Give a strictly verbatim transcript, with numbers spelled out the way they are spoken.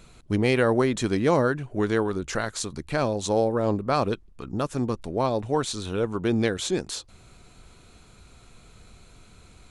We made our way to the yard, where there were the tracks of the cows all round about it, but nothing but the wild horses had ever been there since.